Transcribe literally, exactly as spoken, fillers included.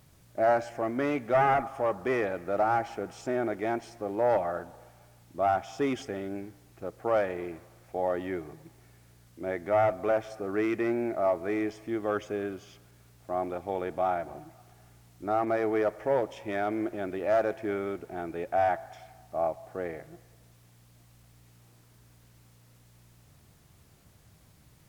As for me, God forbid that I should sin against the Lord by ceasing to pray for you. May God bless the reading of these few verses from the Holy Bible. Now may we approach him in the attitude and the act of prayer.